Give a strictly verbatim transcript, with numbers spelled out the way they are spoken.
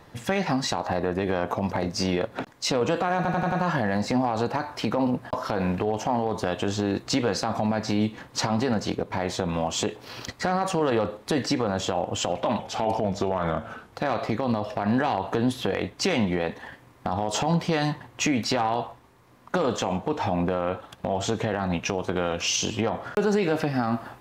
非常小台的这个空拍机了。且我觉得大家它它它很人性化的是，它提供很多创作者就是基本上空拍机常见的几个拍摄模式，像它除了有最基本的手手动操控之外呢，它有提供的环绕、跟随、渐远，然后冲天、聚焦。 各种不同的模式可以让你做这个使用，这是一个非常